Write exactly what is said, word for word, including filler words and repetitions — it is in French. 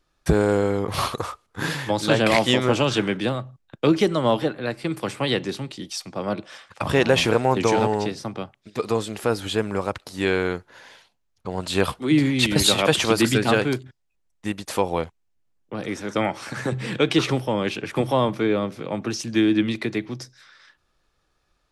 Euh, Bon, ça, La j'aime, enfin, crime. franchement, j'aimais bien. Ok, non, mais en vrai, la crime, franchement, il y a des sons qui, qui sont pas mal. Après, là, je suis Enfin, vraiment il y a du rap qui dans, est sympa. dans dans une phase où j'aime le rap qui, euh, comment dire, Oui, je sais pas oui, le si, je sais pas rap si tu qui vois ce que ça veut débite un dire, qui peu. des beats forts, ouais. Ouais, exactement. Ok, je comprends. Ouais, Je, je comprends un peu, un peu, un peu le style de, de musique que t'écoutes.